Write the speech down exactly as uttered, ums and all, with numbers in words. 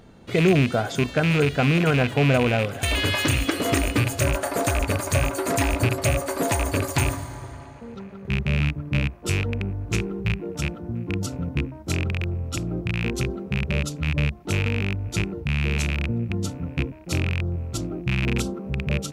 que nunca, surcando el camino en alfombra voladora.